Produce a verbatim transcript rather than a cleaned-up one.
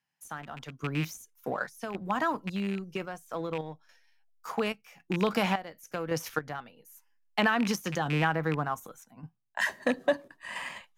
signed onto briefs for. So why don't you give us a little quick look ahead at SCOTUS for dummies? And I'm just a dummy, not everyone else listening.